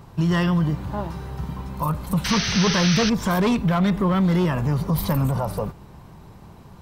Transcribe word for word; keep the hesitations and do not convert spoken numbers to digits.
ले जाएगा मुझे। हाँ। और उस वक्त वो टाइम था कि सारे ड्रामे प्रोग्राम मेरे ही आ रहे थे उस, उस चैनल पे खासतौर।